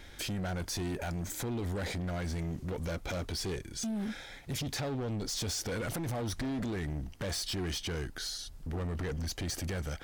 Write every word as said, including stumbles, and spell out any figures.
humanity and full of recognising what their purpose is. Mm. If you tell one that's just, I think if I was Googling best Jewish jokes when we were getting this piece together,